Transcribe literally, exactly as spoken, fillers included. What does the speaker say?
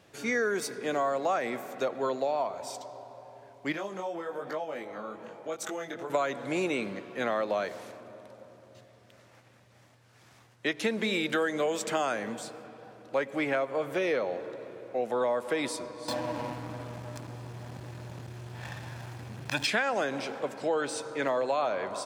Here's in our life that we're lost. We don't know where we're going or what's going to provide meaning in our life. It can be during those times like we have a veil over our faces. The challenge, of course, in our lives